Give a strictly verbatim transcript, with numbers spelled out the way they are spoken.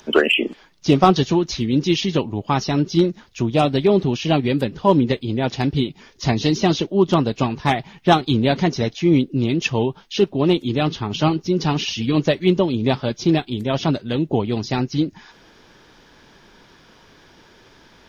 遵循。检方指出，起云剂是一种乳化香精，主要的用途是让原本透明的饮料产品产生像是雾状的状态，让饮料看起来均匀粘稠，是国内饮料厂商经常使用在运动饮料和清凉饮料上的冷果用香精。